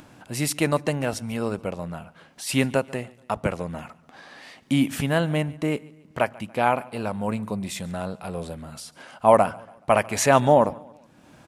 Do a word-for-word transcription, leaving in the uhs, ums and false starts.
Así es que no tengas miedo de perdonar, siéntate a perdonar. Y finalmente, practicar el amor incondicional a los demás. Ahora, para que sea amor,